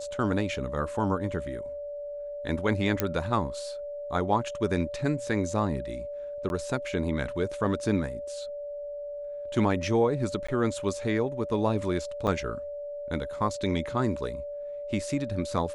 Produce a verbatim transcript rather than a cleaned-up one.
termination of our former interview, and when he entered the house, I watched with intense anxiety the reception he met with from its inmates. To my joy, his appearance was hailed with the liveliest pleasure, and accosting me kindly, he seated himself